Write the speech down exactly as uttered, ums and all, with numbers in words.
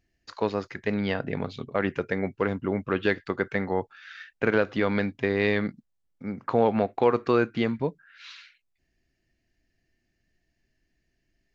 cosas que tenía, digamos, ahorita tengo, por ejemplo, un proyecto que tengo relativamente mm, como corto de tiempo.